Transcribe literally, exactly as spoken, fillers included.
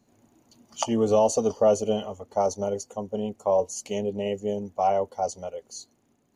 She was also the president of a cosmetics company called Scandinavian Biocosmetics.